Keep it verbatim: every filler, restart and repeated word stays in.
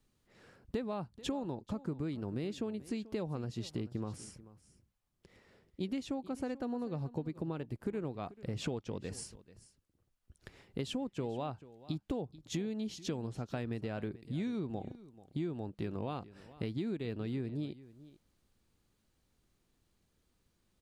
では、腸の各部位の名称についてお話ししていきます。胃で消化されたものが運び込まれてくるのが、えー、小腸です。えー、小腸は胃と十二指腸の境目である幽門。幽門っていうのは、えー、幽霊の幽に